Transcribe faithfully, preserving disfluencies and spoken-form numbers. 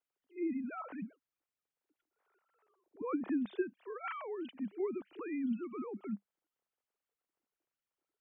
Katie nodded. One can sit for hours before the flames of an open